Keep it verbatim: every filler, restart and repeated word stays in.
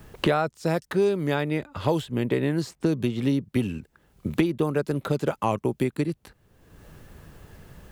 کیٛاہ ژٕ ہٮ۪کہٕ میٲنہِ ہاوُس مینٹینَنس تہٕ بِجلی بِل بییٚہِ دۄن رٮ۪تن خٲطرٕ آٹو پے کٔرِتھ؟